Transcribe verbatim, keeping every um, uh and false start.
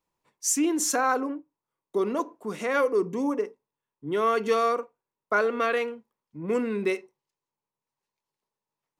Sine Saalum ko nokku heewɗo duuɗe Niodior, Palmarin, Moundé.